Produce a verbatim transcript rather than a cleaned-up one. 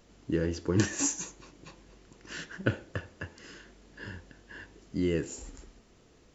ya it's pointless yes